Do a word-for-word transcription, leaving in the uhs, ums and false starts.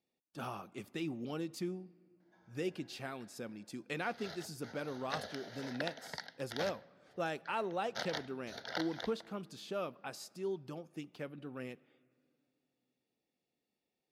dog, if they wanted to, they could challenge seventy-two. And I think this is a better roster than the Nets as well. Like, I like Kevin Durant, but when push comes to shove, I still don't think Kevin Durant